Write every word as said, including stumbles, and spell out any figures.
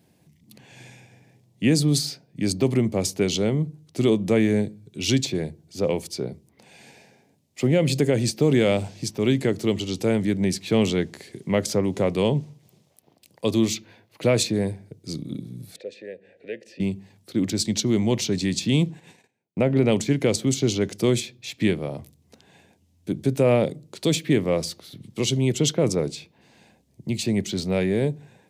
Jezus jest dobrym pasterzem, który oddaje życie za owce. Przypomniała mi się taka historia, historyjka, którą przeczytałem w jednej z książek Maxa Lucado. Otóż w klasie, w czasie lekcji, w której uczestniczyły młodsze dzieci, nagle nauczycielka słyszy, że ktoś śpiewa. Pyta, kto śpiewa? Proszę mi nie przeszkadzać. Nikt się nie przyznaje.